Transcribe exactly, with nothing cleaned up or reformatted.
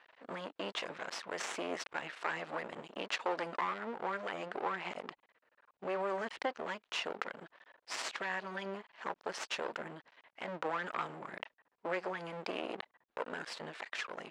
each of us was seized by five women, each holding arm or leg or head. We were lifted like children, straddling helpless children, and borne onward, wriggling indeed, but most ineffectually.